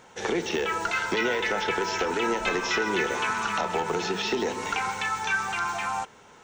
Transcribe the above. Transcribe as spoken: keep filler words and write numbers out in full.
Открытие меняет наше представление о лице мира, об образе Вселенной.